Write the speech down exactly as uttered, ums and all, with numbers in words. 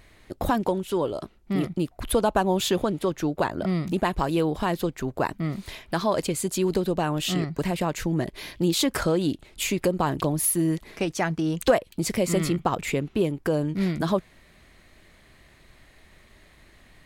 换工作了，嗯、你你做到办公室或你做主管了，嗯、你本来跑业务，后来做主管，嗯、然后而且是几乎都坐办公室，嗯、不太需要出门，你是可以去跟保险公司可以降低，对，你是可以申请保全变更，嗯、然后